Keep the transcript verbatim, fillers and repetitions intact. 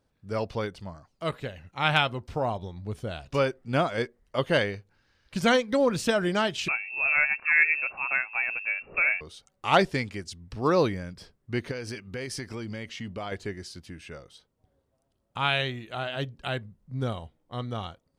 They'll play it tomorrow. Okay. I have a problem with that. But, no, it, okay. Because I ain't going to Saturday night show. I think it's brilliant because it basically makes you buy tickets to two shows. I, I, I, I no, I'm not.